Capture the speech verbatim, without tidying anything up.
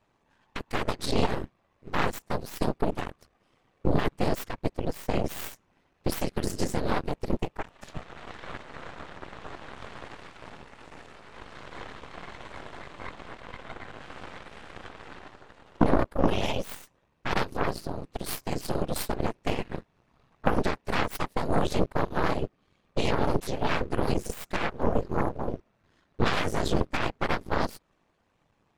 A cada dia basta o seu cuidado. Mateus capítulo seis, versículos dezenove a trinta e quatro. Não acumuleis para vós outros tesouros sobre a terra, onde a traça ferrugem corrói, e onde ladrões escavam e roubam, mas ajuntai para vós